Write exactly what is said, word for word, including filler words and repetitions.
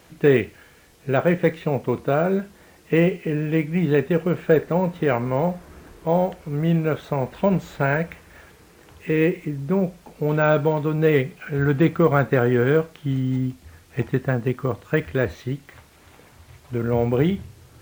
la réfection totale et l'église a été refaite entièrement en mille neuf cent trente-cinq et donc on a abandonné le décor intérieur qui était un décor très classique de lambris